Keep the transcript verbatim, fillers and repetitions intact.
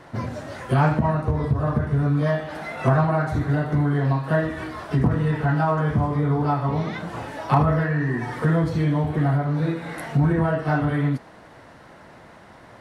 யாழ்ப்பாணத்தோடு தொடர்பெற்றிருந்த வடமராட்சி கிழக்கினுடைய மக்கள் இப்படியே கண்ணாவளை பகுதியில் ஊடாகவும் அவர்கள் கிளர்ச்சியை நோக்கி நகர்ந்து முள்ளிவாய்க்கால் வரையும்